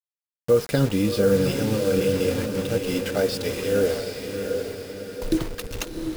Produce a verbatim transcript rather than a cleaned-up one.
Both counties are in the Illinois, Indiana, Kentucky tri-state area.